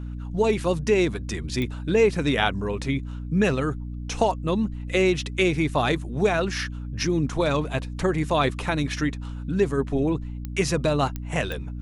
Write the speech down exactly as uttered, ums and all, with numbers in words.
wife of David Dimsey, late of the Admiralty, Miller, Tottenham, aged eighty-five, Welsh, June twelfth at thirty-five Canning Street, Liverpool, Isabella Helen.